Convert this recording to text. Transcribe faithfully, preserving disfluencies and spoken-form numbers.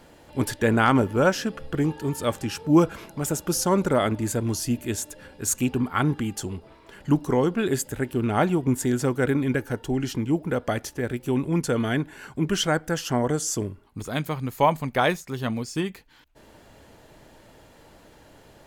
Und der Name Worship bringt uns auf die Spur, was das Besondere an dieser Musik ist. Es geht um Anbetung. Lou Greubel ist Regionaljugendseelsorgerin in der katholischen Jugendarbeit der Region Untermain und beschreibt das Genre so. Das ist einfach eine Form von geistlicher Musik.